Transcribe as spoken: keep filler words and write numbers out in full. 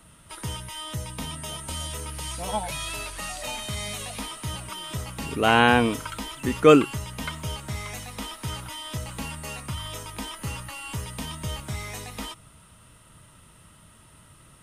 Lang, pikul.